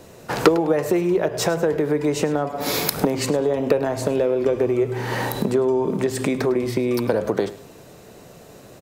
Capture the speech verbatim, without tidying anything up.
तो वैसे ही अच्छा सर्टिफिकेशन आप नेशनल या इंटरनेशनल लेवल का करिए, जो जिसकी थोड़ी सी रेपुटेशन